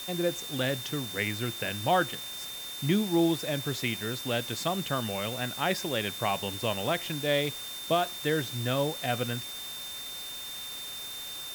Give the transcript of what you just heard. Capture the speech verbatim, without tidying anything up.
and that's led to razor-thin margins. New rules and procedures led to some turmoil and isolated problems on Election Day, but there's no evidence